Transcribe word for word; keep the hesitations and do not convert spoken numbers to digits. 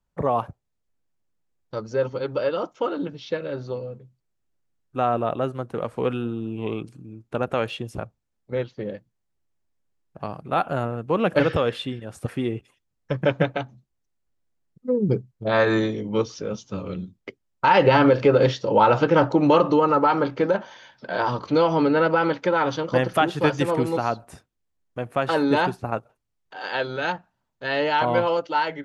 مرة واحدة. طب زي الف... يبقى الاطفال اللي في الشارع الصغير. لا لا، لازم تبقى فوق ال تلاتة وعشرين سنة. ملف يعني. اه لا، آه، بقول لك تلاتة وعشرين يا اسطى، في ايه؟ يعني بص يا اسطى هقول لك. عادي اعمل كده قشطه، وعلى فكره هكون برضو وانا بعمل كده آه، هقنعهم ان انا بعمل كده علشان ما خاطر ينفعش فلوس تدي وهقسمها فلوس بالنص. لحد. ما ينفعش تدي الله. فلوس لحد. الله. آه يا عم اه. هو اطلع اجري.